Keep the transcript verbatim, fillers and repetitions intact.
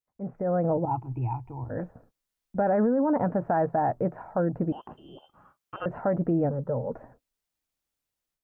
instilling a love of the outdoors. But I really want to emphasize that it's hard to be it's hard to be a young adult.